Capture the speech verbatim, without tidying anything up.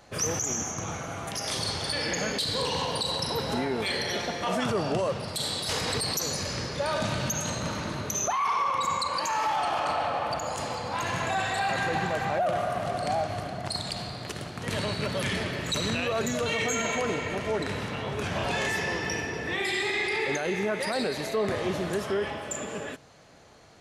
Fuck you. These things are whooped. I played you my title. I'll give you like one twenty, one forty. And now you can have China's. You're still in the Asian district.